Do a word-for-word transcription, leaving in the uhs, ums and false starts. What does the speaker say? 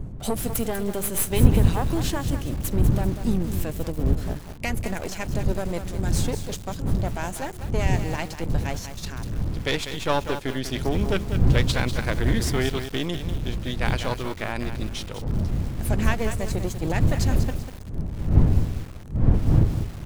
Hoffen Sie dann, dass es weniger Hagelschäden gibt mit dem Impfen von der Wolke? Ganz genau. Ich habe darüber mit Thomas Schütt gesprochen von der Basler. Der leitet den Bereich Schaden. Der beste Schaden für unsere Kunden, letztendlich auch für uns, so ehrlich bin ich, ist bei dem Schaden, der gerne nicht entsteht. Von Hagel ist natürlich die Landwirtschaft